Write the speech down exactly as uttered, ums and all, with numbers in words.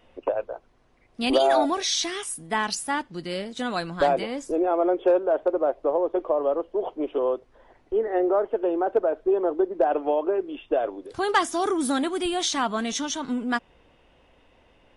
میکردن. یعنی این آمار شصت درصد بوده جناب آقای مهندس؟ یعنی اولا چهل درصد بسته ها واسه کاربرا سوخت میشد. این انگار که قیمت بسته مقداری در واقع بیشتر بوده. خب این بسته ها روزانه بوده یا شبانه؟ چون شما